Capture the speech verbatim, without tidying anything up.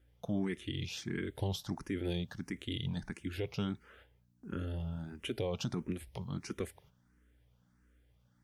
ku jakiejś konstruktywnej krytyki i innych takich rzeczy. Czy to, czy to, czy to w